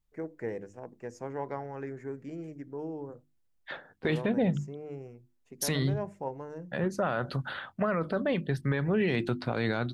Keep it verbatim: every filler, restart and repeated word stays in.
que eu quero, sabe? Que é só jogar um, ali um joguinho de boa, Tô mais ou menos entendendo. assim. Ficar da Sim, melhor forma, né? exato. Mano, eu também penso do mesmo jeito, tá ligado?